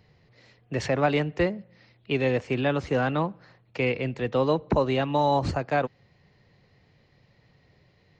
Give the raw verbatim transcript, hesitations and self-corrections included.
de ser valientes y de decirle a los ciudadanos que entre todos podíamos sacar